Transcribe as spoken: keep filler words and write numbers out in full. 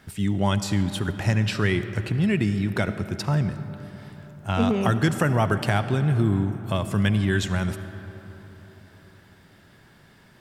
If you want to sort of penetrate a community, you've got to put the time in. Uh, mm-hmm. Our good friend Robert Kaplan, who uh, for many years ran the